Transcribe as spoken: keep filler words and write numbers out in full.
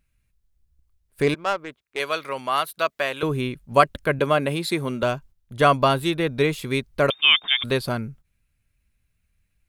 ਫਿਲਮਾਂ ਵਿਚ ਕੇਵਲ ਰੋਮਾਂਸ ਦਾ ਪਹਿਲੂ ਹੀ ਵੱਟ-ਕੱਢਵਾਂ ਨਹੀਂ ਸੀ ਹੁੰਦਾ, ਜਾਂਬਾਜ਼ੀ ਦੇ ਦ੍ਰਿਸ਼ ਵੀ ਤੜਕਦੇ ਸਨ.